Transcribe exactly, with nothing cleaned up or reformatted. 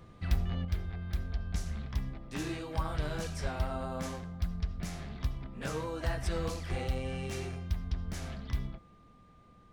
Do you wanna talk? No, that's okay.